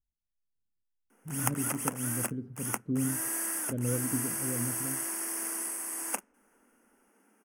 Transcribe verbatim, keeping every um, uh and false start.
من هاري بوتر and the Philosopher's Stone ده اللي هو الجزء الأول مثلا.